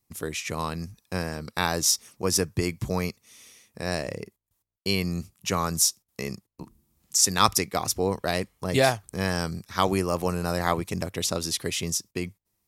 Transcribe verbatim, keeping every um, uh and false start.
First John, um, as was a big point uh, in John's in synoptic gospel, right? Like, yeah. um, how we love one another, how we conduct ourselves as Christians, big